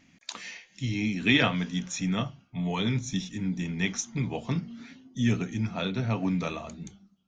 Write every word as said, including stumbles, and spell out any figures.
Die Rea-Mediziner wollen sich in den nächsten Wochen ihre Inhalte herunterladen.